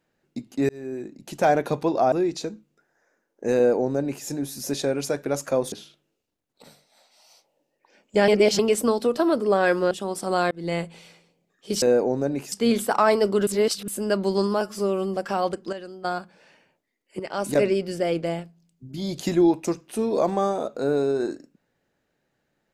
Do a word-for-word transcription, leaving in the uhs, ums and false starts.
İki, e, iki tane couple aldığı için e, onların ikisini üst üste çağırırsak biraz kaos olur. Yani yaş dengesini oturtamadılar mı olsalar bile? Hiç E, onların ikisi değilse aynı grup birleşmesinde bulunmak zorunda kaldıklarında hani ya asgari düzeyde. bir ikili oturttu ama e,